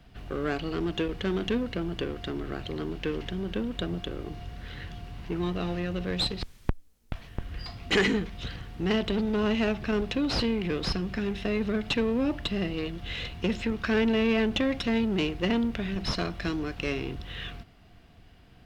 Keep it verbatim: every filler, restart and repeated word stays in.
Rattle-a-ma-doo, dum-a-doo, dum-a-doo, dum-a-rattle-a-ma-doo, dum-a-doo, dum-a-doo. You want all the other verses? Madam, I have come to see you, some kind favor to obtain. If you'll kindly entertain me, then perhaps I'll come again.